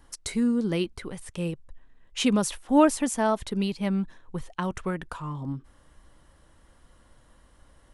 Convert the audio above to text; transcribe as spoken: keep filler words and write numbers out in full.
It's too late to escape. She must force herself to meet him with outward calm.